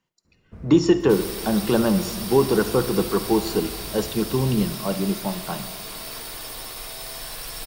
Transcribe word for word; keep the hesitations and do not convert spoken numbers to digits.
De Sitter and Clemens both refer to the proposal as Newtonian or uniform time.